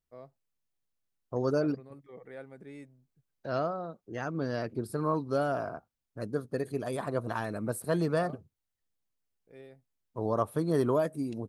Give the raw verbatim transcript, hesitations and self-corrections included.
اه، هو ده كريستيانو اللي... رونالدو ريال مدريد. اه يا عم، كريستيانو رونالدو ده هداف تاريخي لاي حاجه في العالم، بس خلي بالك، اه. ايه؟ هو رافينيا دلوقتي